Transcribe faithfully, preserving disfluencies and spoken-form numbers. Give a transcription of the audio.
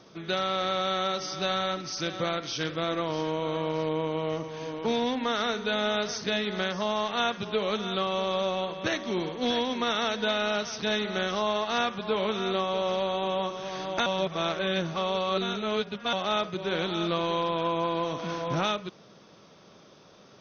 دستم سپرش برا اومد از خیمه ها عبدالله، بگو اومد از خیمه ها عبدالله، آبه حال با عبدالله.